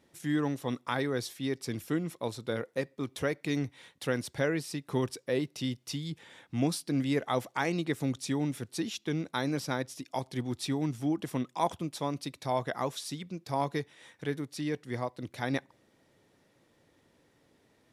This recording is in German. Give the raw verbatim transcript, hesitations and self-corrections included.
Führung von i O S vierzehn Punkt fünf, also der Apple Tracking Transparency, kurz A T T, mussten wir auf einige Funktionen verzichten. Einerseits die Attribution wurde von achtundzwanzig Tage auf sieben Tage reduziert. Wir hatten keine